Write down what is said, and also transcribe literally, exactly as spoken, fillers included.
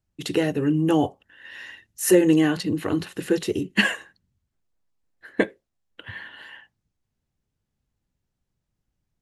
together and not zoning out in front of the footy.